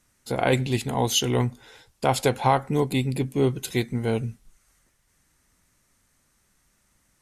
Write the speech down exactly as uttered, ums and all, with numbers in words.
der eigentlichen Ausstellung darf der Park nur gegen Gebühr betreten werden.